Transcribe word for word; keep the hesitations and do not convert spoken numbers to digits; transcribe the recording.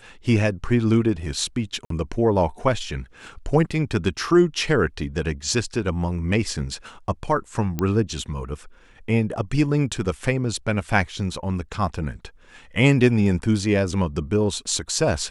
he had preluded his speech on the poor law question, pointing to the true charity that existed among Masons apart from religious motive, and appealing to the famous benefactions on the continent. And in the enthusiasm of the bill's success,